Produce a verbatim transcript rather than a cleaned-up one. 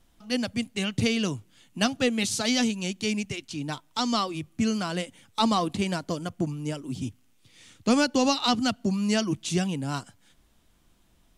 đến là pin tel thei lo nang pe Messiah hi ngei ke ni te china amau i pil na le amau the na to na pum nia lu hi to ma to ba ap na pum nia lu chiang ina